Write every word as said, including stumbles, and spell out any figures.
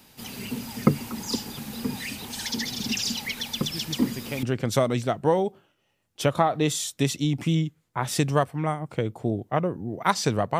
To Kendrick and something. He's like, bro, check out this this E P, Acid Rap. I'm like, okay, cool. I don't acid rap. I